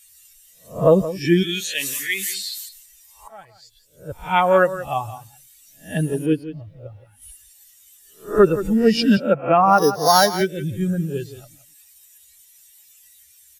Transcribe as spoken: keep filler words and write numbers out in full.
of Jews and Greeks, Christ, the power of God and the wisdom of God. For the foolishness of God is wiser than human wisdom,